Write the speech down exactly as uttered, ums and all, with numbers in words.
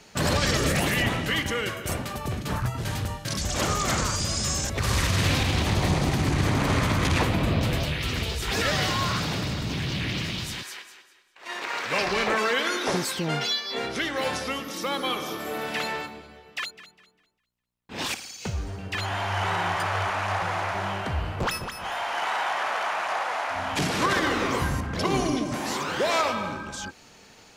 The winner is Zero Suit Samus.